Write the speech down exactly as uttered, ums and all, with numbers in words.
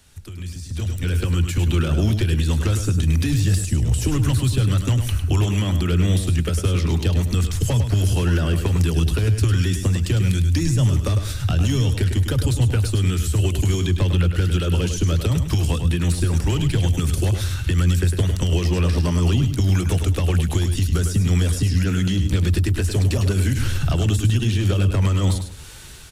Nécessitant la fermeture de la route et la mise en place d'une déviation. Sur le plan social maintenant, au lendemain de l'annonce du passage au quarante-neuf trois pour la réforme des retraites, les syndicats ne désarment pas. À New York, quelques quatre cents personnes se sont retrouvées au départ de la place de la Brèche ce matin pour dénoncer l'emploi du quarante-neuf trois. Les manifestants ont rejoint la gendarmerie où le porte-parole du collectif Bassine Non Merci, Julien Leguet, avait été placé en garde à vue avant de se diriger vers la permanence.